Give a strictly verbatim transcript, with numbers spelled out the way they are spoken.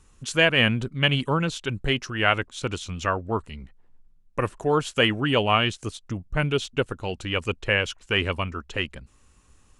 To that end, many earnest and patriotic citizens are working, but of course they realize the stupendous difficulty of the task they have undertaken.